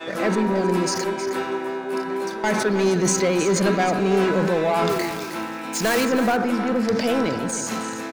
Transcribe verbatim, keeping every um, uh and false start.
for everyone in this country. That's why for me, this day isn't about me or Barack. It's not even about these beautiful paintings.